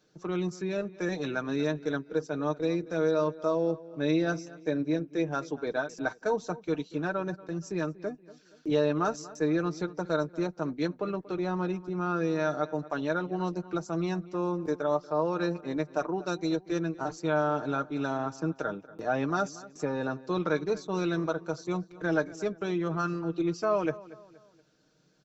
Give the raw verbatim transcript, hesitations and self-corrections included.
sufrió el incidente en la medida en que la empresa no acredita haber adoptado medidas tendientes a superar las causas que originaron este incidente, y además se dieron ciertas garantías también por la autoridad marítima de acompañar algunos desplazamientos de trabajadores en esta ruta que ellos tienen hacia la pila central. Además, se adelantó el regreso de la embarcación, que era la que siempre ellos han utilizado.